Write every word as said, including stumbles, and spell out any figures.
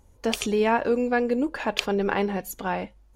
dass Lea irgendwann genug hat von dem Einheitsbrei.